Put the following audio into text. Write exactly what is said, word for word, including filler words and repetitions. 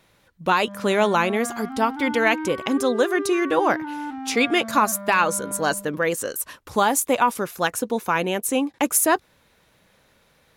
Byte clear aligners are doctor-directed and delivered to your door. Treatment costs thousands less than braces. Plus, they offer flexible financing, except